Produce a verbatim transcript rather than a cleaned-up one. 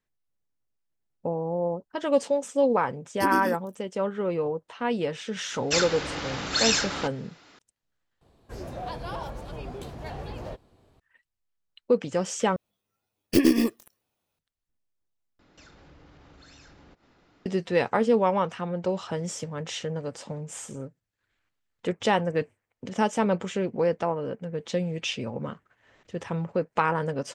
哦，它这个葱丝碗加，然后再浇热油，它也是熟了的葱，但是很会比较香。对对对，而且往往他们都很喜欢吃那个葱丝，就蘸那个，它下面不是我也倒了那个蒸鱼豉油嘛，就他们会扒拉那个葱。